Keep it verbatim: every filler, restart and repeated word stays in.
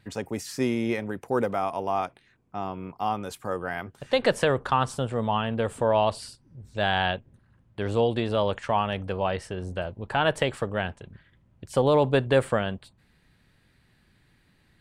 like we see and report about a lot um, on this program. I think it's a constant reminder for us that there's all these electronic devices that we kind of take for granted. It's a little bit different